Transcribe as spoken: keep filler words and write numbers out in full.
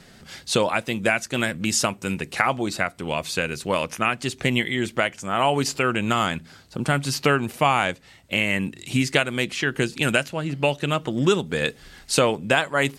So I think that's going to be something the Cowboys have to offset as well. It's not just pin your ears back. It's not always third and nine. Sometimes it's third and five, and he's got to make sure because, you know, that's why he's bulking up a little bit. So that right